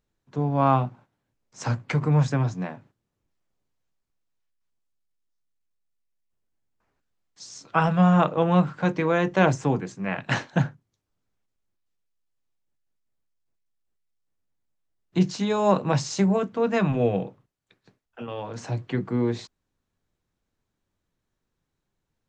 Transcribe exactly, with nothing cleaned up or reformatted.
あとは、作曲もしてますね。すあ、まあ、音楽家って言われたらそうですね。一応、ま、仕事でも、あの、作曲し